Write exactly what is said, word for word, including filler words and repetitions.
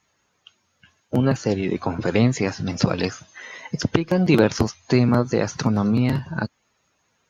Una serie de conferencias mensuales explican diversos temas de astronomía actuales.